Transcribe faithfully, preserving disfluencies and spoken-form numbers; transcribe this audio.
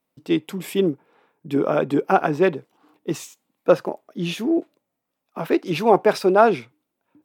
tout le film de A, de A à Z. Et parce qu'il joue, en fait, il joue un personnage